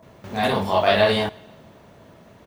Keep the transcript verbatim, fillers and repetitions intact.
งั้นผมขอไปได้ยัง